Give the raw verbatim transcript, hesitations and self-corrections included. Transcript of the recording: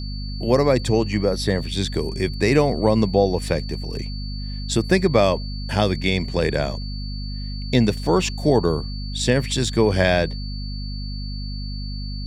what have I told you about San Francisco? If they don't run the ball effectively. So think about how the game played out. In the first quarter, San Francisco had